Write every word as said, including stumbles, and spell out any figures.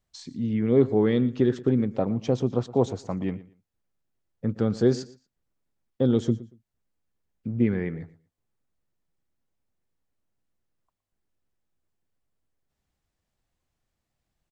y uno de joven quiere experimentar muchas otras cosas también. Entonces, en los... ul- Dime, dime.